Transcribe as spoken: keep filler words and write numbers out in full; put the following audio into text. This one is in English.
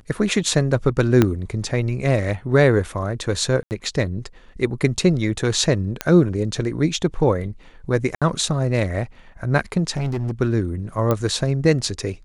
If we should send up a balloon containing air rarefied to a certain extent, it would continue to ascend only until it reached a point where the outside air and that contained in the balloon are of the same density.